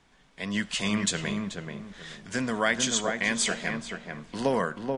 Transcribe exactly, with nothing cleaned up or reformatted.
and you came to me. Then the righteous will answer him, Lord,